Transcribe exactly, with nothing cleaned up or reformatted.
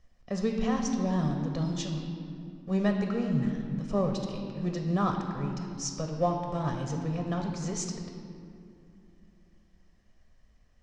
As we passed round the donjon, we met the green man, the forest keeper, who did not greet us, but walked by as if we had not existed.